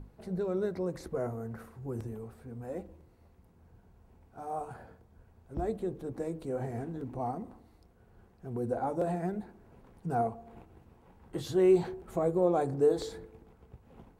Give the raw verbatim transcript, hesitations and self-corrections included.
To do a little experiment with you, if you may. Uh, I'd like you to take your hand in palm, and with the other hand, now, you see, if I go like this,